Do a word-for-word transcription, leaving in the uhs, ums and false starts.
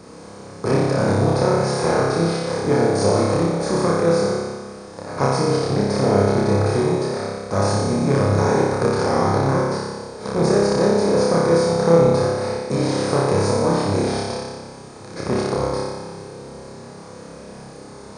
Bringt eine Mutter es fertig, ihren Säugling zu vergessen? Hat sie nicht Mitleid mit dem Kind, das sie in ihrem Leib getragen hat? Und selbst wenn sie es vergessen könnte, ich vergesse euch nicht, spricht Gott.